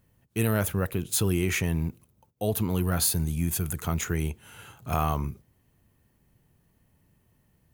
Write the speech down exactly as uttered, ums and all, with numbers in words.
interethnic reconciliation ultimately rests in the youth of the country. Um,